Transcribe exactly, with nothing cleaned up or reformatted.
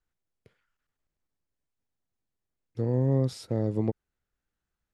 Nossa, vamos.